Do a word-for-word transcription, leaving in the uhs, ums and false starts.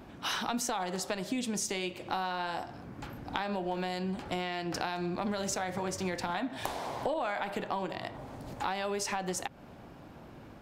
I'm sorry, there's been a huge mistake. Uh, I'm a woman, and I'm, I'm really sorry for wasting your time. Or I could own it. I always had this